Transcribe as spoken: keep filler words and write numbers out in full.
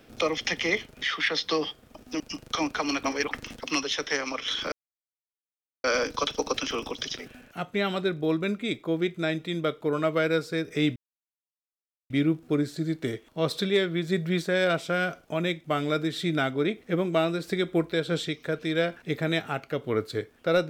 তরফ থেকে সুস্বাস্থ্য কামনা করে আপনাদের সাথে আমার কথোপকথন শুরু করতে চাই। আপনি আমাদের বলবেন কি কোভিড নাইন্টিন বা করোনা ভাইরাসের এই বিরূপ পরিস্থিতিতে অস্ট্রেলিয়া ভিজিট ভিসায় আসা অনেক বাংলাদেশি নাগরিক এবং বাংলাদেশ থেকে পড়তে আসা শিক্ষার্থীরা এখানে আটকা পড়েছে। তারা